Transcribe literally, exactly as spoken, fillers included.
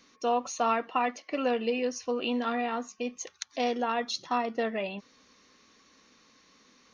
Dogs are particularly useful in areas with a large tidal range.